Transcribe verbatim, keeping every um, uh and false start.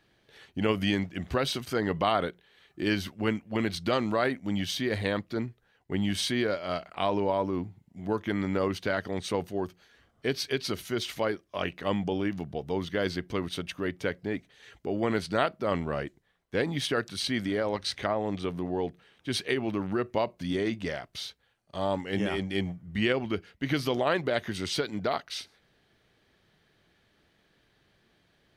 You know, the in- impressive thing about it is when, when it's done right, when you see a Hampton, when you see a, a Alu-Alu working the nose tackle and so forth, it's it's a fist fight like unbelievable. Those guys, they play with such great technique. But when it's not done right, then you start to see the Alex Collins of the world just able to rip up the A-gaps um, and, yeah. and, and be able to – because the linebackers are sitting ducks.